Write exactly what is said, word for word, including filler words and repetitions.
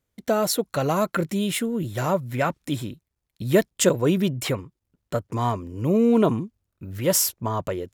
एतासु कलाकृतीषु या व्याप्तिः, यच्च वैविध्यं, तत् मां नूनं व्यस्मापयति।